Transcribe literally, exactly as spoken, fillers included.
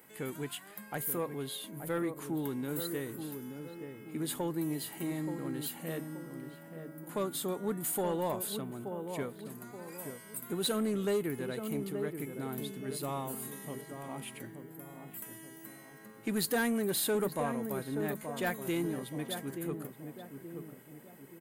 coat, which I thought was very cool in those days. He was holding his hand on his head, quote, so it wouldn't fall off, someone joked. It was only later that I came to recognize the resolve of the posture. He was dangling a soda bottle by the neck, Jack Daniels mixed with cocoa.